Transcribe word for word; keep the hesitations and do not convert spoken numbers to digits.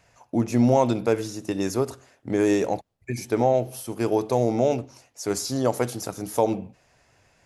ou du moins de ne pas visiter les autres, mais en justement s'ouvrir autant au monde, c'est aussi en fait une certaine forme